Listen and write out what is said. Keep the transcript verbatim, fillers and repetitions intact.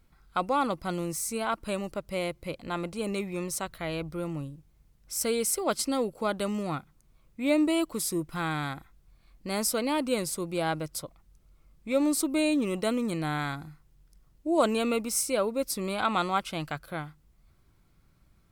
Abo anopa no nsia apae mu pepeepe na mede ene wiem sakrae bremu yi. Sɛ yesi wɔkyena wuku adamu a, wiem be kusu paa. Nanso anya ade enso bia beto. Wiem nso be nyinu da no nyinaa. Wo nneɛma bi si a wobetumi ama no atwen kakra.